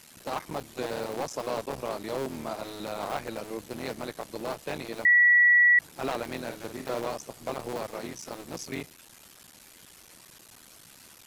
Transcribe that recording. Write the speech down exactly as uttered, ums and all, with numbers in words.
أحمد وصل ظهر اليوم العاهل الأردني الملك عبد الله الثاني إلى العلمين الجديدة، واستقبله الرئيس المصري